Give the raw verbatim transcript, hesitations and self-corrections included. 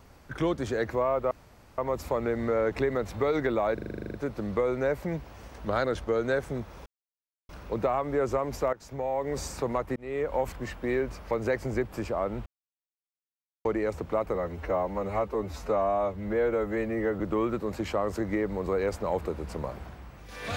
Klotischeck war damals von dem äh, Clemens Böll geleitet, dem Böllneffen, dem Heinrich Böllneffen. Und da haben wir samstags morgens zur Matinee oft gespielt, von sechsundsiebzig an, bevor die erste Platte dann kam. Man hat uns da mehr oder weniger geduldet, uns die Chance gegeben, unsere ersten Auftritte zu machen.